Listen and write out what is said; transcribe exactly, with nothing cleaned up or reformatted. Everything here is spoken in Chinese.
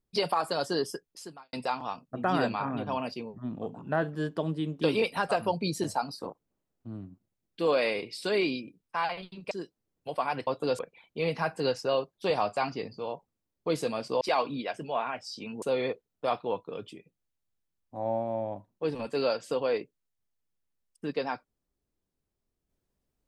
件发生的是是是麻原彰晃，你记得吗？你有看过那新闻？嗯，我那是东京地，对，因为他在封闭式场所，嗯，对，所以他应该是模仿他的这个，因为他这个时候最好彰显说，为什么说教义啊是模仿他的行为，社会都要跟我隔绝。哦，为什么这个社会是跟他